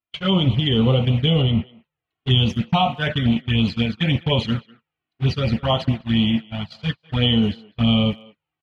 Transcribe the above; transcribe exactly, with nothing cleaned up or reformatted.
showing here, what I've been doing is the top decking is, is getting closer. This has approximately uh, six layers of